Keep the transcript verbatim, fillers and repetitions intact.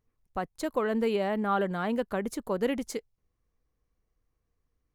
பச்ச குழந்தைய நாலு நாய்ங்க கடிச்சு கொதறிடுச்சு.